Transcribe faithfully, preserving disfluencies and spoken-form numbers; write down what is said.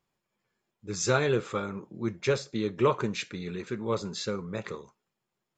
The xylophone would just be a glockenspiel if it wasn't so metal.